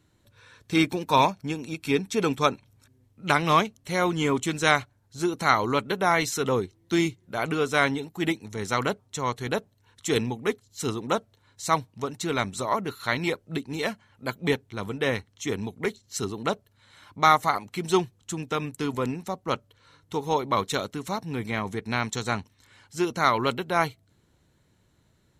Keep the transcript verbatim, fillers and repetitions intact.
thì cũng có những ý kiến chưa đồng thuận. Đáng nói, theo nhiều chuyên gia, dự thảo luật đất đai sửa đổi tuy đã đưa ra những quy định về giao đất, cho thuê đất, chuyển mục đích sử dụng đất, song vẫn chưa làm rõ được khái niệm định nghĩa, đặc biệt là vấn đề chuyển mục đích sử dụng đất. Bà Phạm Kim Dung, Trung tâm Tư vấn Pháp luật thuộc Hội Bảo trợ Tư pháp Người nghèo Việt Nam cho rằng, dự thảo luật đất đai